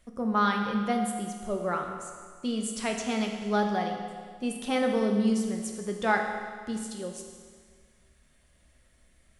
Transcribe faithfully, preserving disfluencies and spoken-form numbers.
Mind invents these pogroms, these titanic bloodlettings, these cannibal amusements for the dark bestials.